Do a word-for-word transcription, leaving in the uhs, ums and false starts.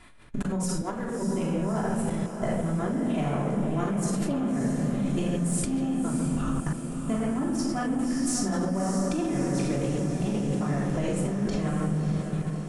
The most wonderful thing was that one held one's finger instead of the pot. That at once one could smell well dinner was ready in any fireplace in town.